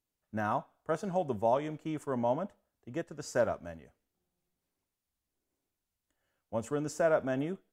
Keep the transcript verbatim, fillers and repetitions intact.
Now, press and hold the volume key for a moment to get to the setup menu. Once we're in the setup menu,